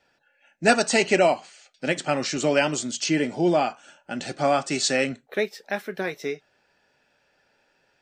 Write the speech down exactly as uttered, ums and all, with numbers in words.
Never take it off! The next panel shows all the Amazons cheering Hola and Hippolyte saying, Great Aphrodite.